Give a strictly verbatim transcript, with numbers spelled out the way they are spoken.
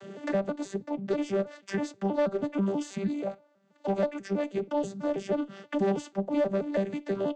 Трябва да се поддържа чрез полагането на усилия. Когато човек е по-сдържан, това успокоява нервите му